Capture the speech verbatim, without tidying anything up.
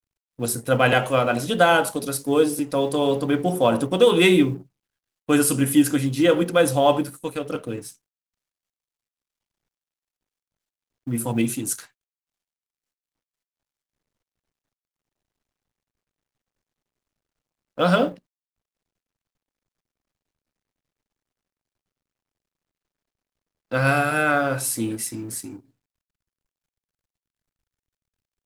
Você trabalhar com análise de dados, com outras coisas, então eu tô, tô meio por fora. Então, quando eu leio coisas sobre física hoje em dia, é muito mais hobby do que qualquer outra coisa. Me formei em física. Aham. Ah, sim, sim, sim.